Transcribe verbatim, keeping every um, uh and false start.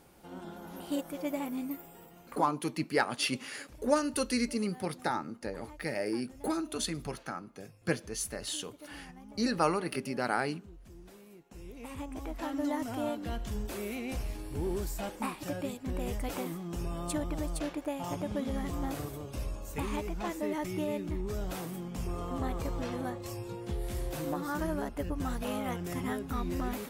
හිතට දැනෙන. Quanto ti piaci, quanto ti ritieni importante, ok? Quanto sei importante per te stesso. Il valore che ti darai? ඇහැකට කඳුලක් ඇහැට පේන දෙයකට චූටිම චූටි දෙයකට පුළුවන් නම් ඇහැට කඳුලක් ගේන්න මට පුළුවන්. මාව වදපු මගේ රත්තරන් අම්මාට